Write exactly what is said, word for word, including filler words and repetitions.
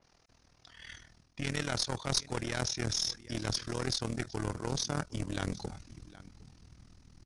Tiene las hojas coriáceas y las flores son de color rosa y blanco.